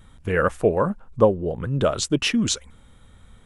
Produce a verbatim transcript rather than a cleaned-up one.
Therefore, the woman does the choosing.